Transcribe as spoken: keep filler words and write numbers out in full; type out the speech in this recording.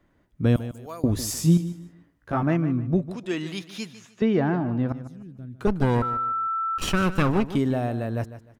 ben, on voit aussi quand même beaucoup de liquidité. Hein? On est rendu dans le cas de Cher Ottawa, qui est la, la, la